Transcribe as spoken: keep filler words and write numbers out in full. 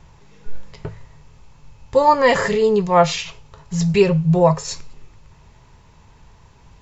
полная хрень ваш sberbox